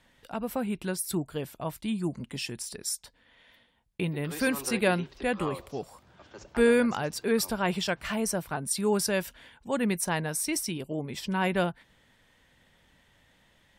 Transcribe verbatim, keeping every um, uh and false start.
aber vor Hitlers Zugriff auf die Jugend geschützt ist. In den fünfzigern der Durchbruch. Böhm als österreichischer Kaiser Franz Josef wurde mit seiner Sissi Romy Schneider